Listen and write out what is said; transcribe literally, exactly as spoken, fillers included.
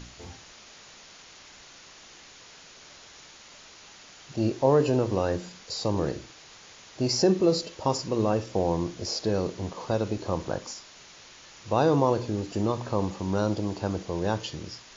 The Origin of Life Summary. The simplest possible life form is still incredibly complex. Biomolecules do not come from random chemical reactions.